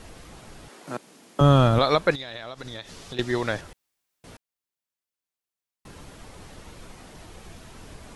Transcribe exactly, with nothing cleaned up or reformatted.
เออแล้วแล้วเป็นไงฮะแล้วเป็นไงรีวิวหน่อย